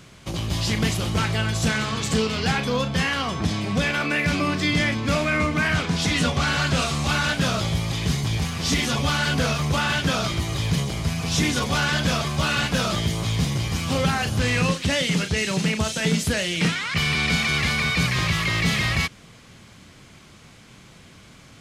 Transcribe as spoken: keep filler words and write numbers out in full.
She makes the rock kind of sounds till the light goes down. When I make a move, she ain't nowhere around. She's a wind up, wind up. She's a wind up, wind up. She's a wind up, wind up. Her eyes say okay, but they don't mean what they say.